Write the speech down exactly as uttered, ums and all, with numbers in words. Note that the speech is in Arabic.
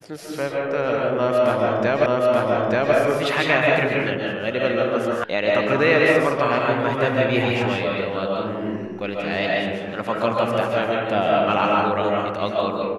الصيف اللي فات انا افتح مكتبة انا افتح مكتبة بس مفيش حاجة فكرة في دماغي غالبا لما مثلا يعني تقليدية لسه برضه هكون مهتم بيها شوية اللي هو هتكون كواليتي عالي. انا فكرت افتح فاهم انت ملعب كورة يتأجر